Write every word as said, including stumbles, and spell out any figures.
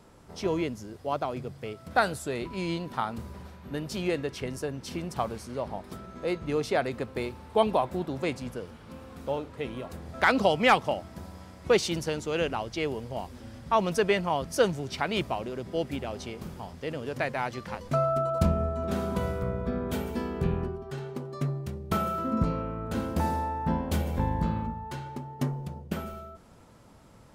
旧院子挖到一个碑，淡水育婴堂仁济院的前身，清朝的时候哈，哎留下了一个碑，鳏寡孤独废疾者都可以用。港口庙口会形成所谓的老街文化，那、啊、我们这边哈政府强力保留的剥皮寮街，好，等等我就带大家去看。